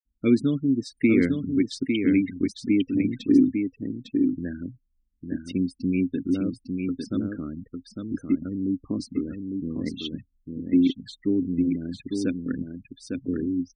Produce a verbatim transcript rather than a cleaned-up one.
I was not in despair, which the police was to be attained to. Be attained to. Now, now, it seems to me that love to me of some kind, of some kind, the only possible, only possible, the extraordinary amount of suffering, amount of suffering,